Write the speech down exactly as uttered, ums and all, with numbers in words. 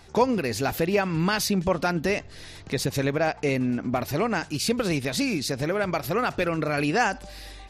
Congress, la feria más importante que se celebra en Barcelona. Y siempre se dice así, se celebra en Barcelona, pero en realidad